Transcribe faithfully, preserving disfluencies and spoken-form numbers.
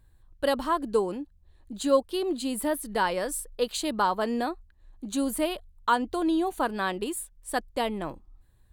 प्रभाग दोन ज्योकिम जीझस डायस एकशे बावन्न जुझे आंतोनियो फर्नांडिस सत्त्याण्णव.